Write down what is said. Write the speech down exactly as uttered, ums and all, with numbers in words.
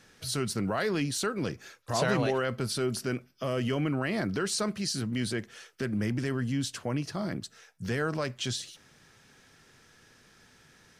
episodes than Riley, certainly. Probably certainly. more episodes than uh, Yeoman Rand. There's some pieces of music that maybe they were used twenty times. They're like just